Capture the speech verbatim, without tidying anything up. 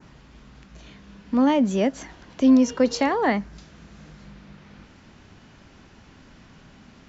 молодец, ты не скучала?